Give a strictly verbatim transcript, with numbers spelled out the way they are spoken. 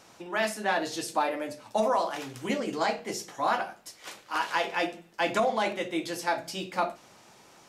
The rest of that is just vitamins. Overall, I really like this product. I, I, I don't like that they just have teacup